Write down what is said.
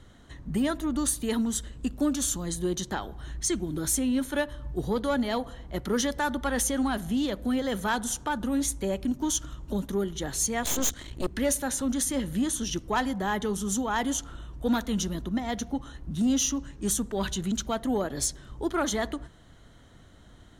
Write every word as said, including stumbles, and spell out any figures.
dentro dos termos e condições do edital. Segundo a CEINFRA, o Rodoanel é projetado para ser uma via com elevados padrões técnicos, controle de acessos e prestação de serviços de qualidade aos usuários, como atendimento médico, guincho e suporte vinte e quatro horas. O projeto